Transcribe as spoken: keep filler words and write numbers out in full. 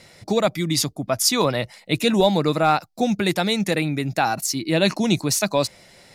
ancora più disoccupazione e che l'uomo dovrà completamente reinventarsi, e ad alcuni questa cosa